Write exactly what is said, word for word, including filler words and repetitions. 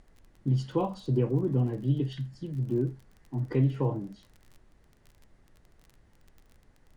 L'histoire se déroule dans la ville fictive de en Californie.